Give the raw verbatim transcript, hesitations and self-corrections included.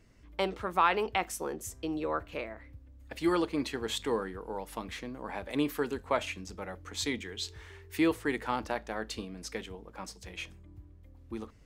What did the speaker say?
and providing excellence in your care. If you are looking to restore your oral function or have any further questions about our procedures, feel free to contact our team and schedule a consultation. We look